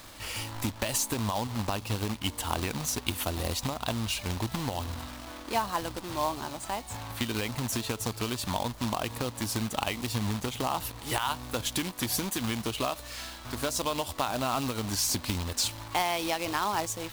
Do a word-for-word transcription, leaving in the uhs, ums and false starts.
Die beste Mountainbikerin Italiens, Eva Lerchner, einen schönen guten Morgen. Ja, hallo, guten Morgen allerseits. Viele denken sich jetzt natürlich, Mountainbiker, die sind eigentlich im Winterschlaf. Ja, das stimmt, die sind im Winterschlaf. Du fährst aber noch bei einer anderen Disziplin mit. Äh, ja genau, also ich